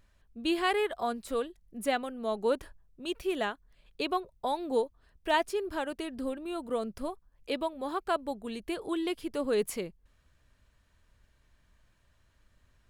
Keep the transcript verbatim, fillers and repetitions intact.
বিহারের অঞ্চল যেমন মগধ, মিথিলা এবং অঙ্গ প্রাচীন ভারতের ধর্মীয় গ্রন্থ এবং মহাকাব্যগুলিতে উল্লিখিত হয়েছে।